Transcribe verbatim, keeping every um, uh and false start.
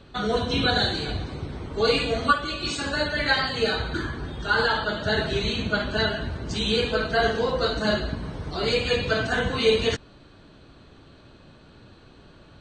मोती बना दिया, कोई मोमबत्ती की शक्ल में डाल दिया, काला पत्थर, गिरी पत्थर, जी ये पत्थर वो पत्थर, और एक एक पत्थर को एक एक